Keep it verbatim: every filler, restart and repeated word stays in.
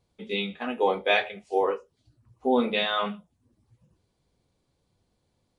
thing, kind of going back and forth, pulling down.